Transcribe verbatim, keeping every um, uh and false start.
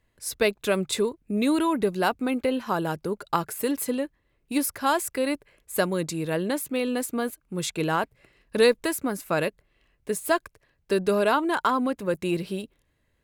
Spectrum چھُ neuro developmental حالاتُک اکھ سلسلہٕ یُس خاص کٔرِتھ سمٲجی رلنس میلنس منٛز مشکلات، رٲبطس منٛز فرق، تہٕ سخت تہٕ دہراونہٕ آمٕتۍ وتیرٕ ہی۔